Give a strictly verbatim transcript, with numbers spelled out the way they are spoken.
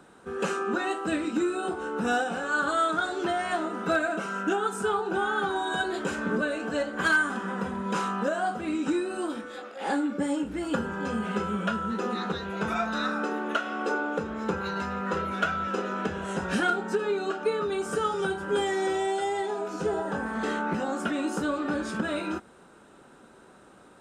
With you, I never lost someone the way that I love you, and baby. How do you give me so much pleasure, cause me so much pain?